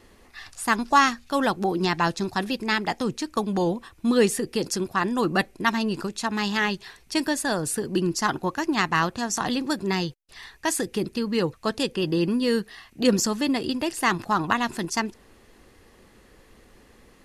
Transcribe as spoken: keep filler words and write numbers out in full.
Sáng qua, Câu lạc bộ Nhà báo Chứng khoán Việt Nam đã tổ chức công bố mười sự kiện chứng khoán nổi bật năm hai không hai hai trên cơ sở sự bình chọn của các nhà báo theo dõi lĩnh vực này. Các sự kiện tiêu biểu có thể kể đến như điểm số vê en Index giảm khoảng ba mươi lăm phần trăm,